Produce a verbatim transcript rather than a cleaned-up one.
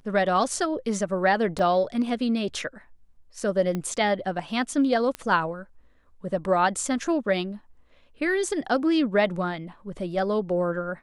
The red also is of a rather dull and heavy nature, so that instead of a handsome yellow flower with a broad central ring, here is an ugly red one with a yellow border.